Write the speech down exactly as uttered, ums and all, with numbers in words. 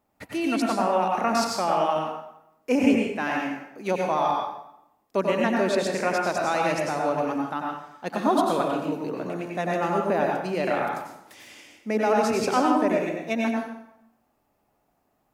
kiinnostavalla, raskaalla, erittäin jopa todennäköisesti raskaasta aiheesta huolimatta aika hauskallakin klubilla, nimittäin meillä on upeat vieraat. Meillä oli siis alun perin ennakko